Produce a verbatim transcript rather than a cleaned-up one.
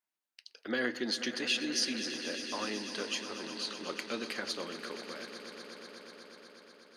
Americans traditionally season their iron Dutch ovens like other cast iron cookware.